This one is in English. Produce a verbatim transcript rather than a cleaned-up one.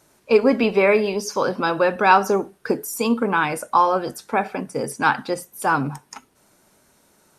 It would be very useful if my web browser could synchronize all of its preferences, not just some.